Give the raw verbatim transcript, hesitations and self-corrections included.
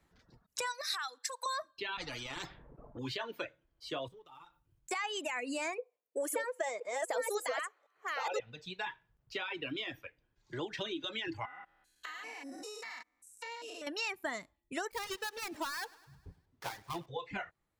正好出锅，加一点盐、五香粉、小苏打，加一点盐、五香粉、小苏打，打两个鸡蛋，加一点面粉，揉成一个面团儿。面粉揉成一个面团儿，擀成薄片，